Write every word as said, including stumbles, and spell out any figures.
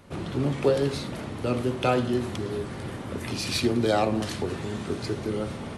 Tú no puedes dar detalles de adquisición de armas, por ejemplo, etcétera,